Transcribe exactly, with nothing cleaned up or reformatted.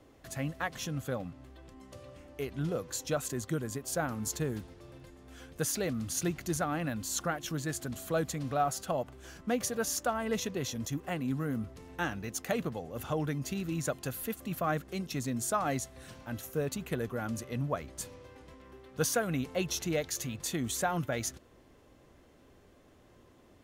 Octane action film. It looks just as good as it sounds too. The slim, sleek design and scratch-resistant floating glass top makes it a stylish addition to any room, and it's capable of holding T Vs up to fifty-five inches in size and thirty kilograms in weight. The Sony H T X T two sound base